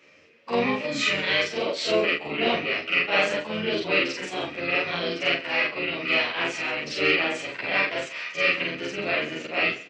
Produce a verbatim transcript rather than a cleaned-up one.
¿Cómo funciona esto sobre Colombia? ¿Qué pasa con los vuelos que estaban programados de acá de Colombia hacia Venezuela, hacia Caracas, hacia diferentes lugares de este país?